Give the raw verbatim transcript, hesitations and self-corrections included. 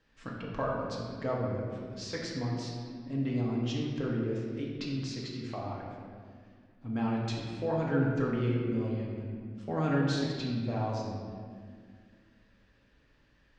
different departments of the government for the six months ending on June thirtieth, eighteen sixty-five, amounted to four hundred thirty-eight million, four hundred sixteen thousand